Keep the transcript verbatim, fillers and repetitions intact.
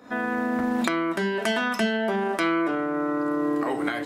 Oh, nice.